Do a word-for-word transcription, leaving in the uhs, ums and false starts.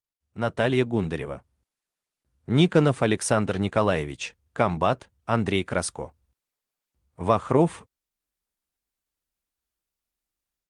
Наталья Гундарева. Никонов Александр Николаевич, комбат, Андрей Краско. Вахров